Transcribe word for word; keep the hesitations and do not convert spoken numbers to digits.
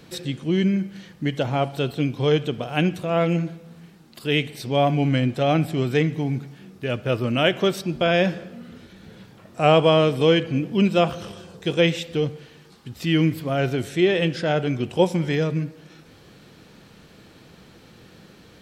Die Grünen mit der Hauptsatzung heute beantragen, trägt zwar momentan zur Senkung der Personalkosten bei, aber sollten unsachgerechte bzw. Fehlentscheidungen getroffen werden,